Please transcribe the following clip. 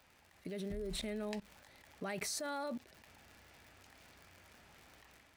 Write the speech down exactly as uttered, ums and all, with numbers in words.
If you guys are new to the channel, like, sub.